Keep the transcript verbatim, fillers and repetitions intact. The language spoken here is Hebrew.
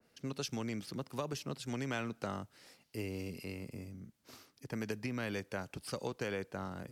שנות ה-שמונים, זאת אומרת, כבר בשנות ה-שמונים היה לנו את ה... את המדדים האלה, את התוצאות האלה, את